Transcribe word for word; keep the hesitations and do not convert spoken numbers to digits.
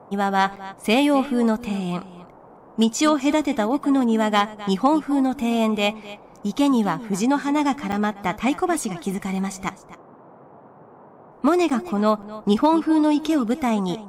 庭は西洋風の庭園。道を隔てた奥の庭が日本風の庭園で、池には藤の花が絡まった太鼓橋が築かれました。モネがこの日本風の池を舞台に